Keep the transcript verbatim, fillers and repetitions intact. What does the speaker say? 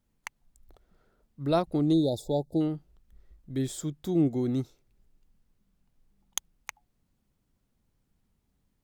Blakuni yaswaku besutu nggoni.